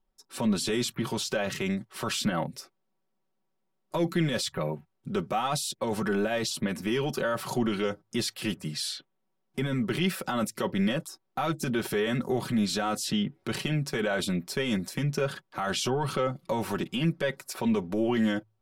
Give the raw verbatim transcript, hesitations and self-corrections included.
van de zeespiegelstijging versnelt. Ook UNESCO, de baas over de lijst met werelderfgoederen, is kritisch. In een brief aan het kabinet uitte de V N-organisatie begin tweeduizend tweeëntwintig haar zorgen over de impact van de boringen